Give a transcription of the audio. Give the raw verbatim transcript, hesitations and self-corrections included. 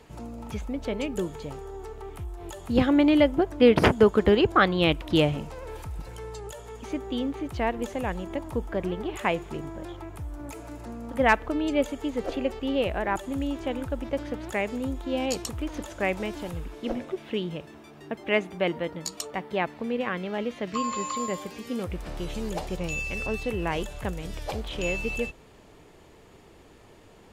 जिसमें चने डूब जाए। यहाँ मैंने लगभग डेढ़ से दो कटोरी पानी ऐड किया है। इसे तीन से चार विसल आने तक कुक कर लेंगे हाई फ्लेम पर। अगर आपको मेरी रेसिपीज़ अच्छी लगती है और आपने मेरे चैनल को अभी तक सब्सक्राइब नहीं किया है तो प्लीज़ सब्सक्राइब माई चैनल, ये बिल्कुल फ्री है, और प्रेस द बेल बटन ताकि आपको मेरे आने वाले सभी इंटरेस्टिंग रेसिपी की नोटिफिकेशन मिलती रहे। And also like, comment and share with your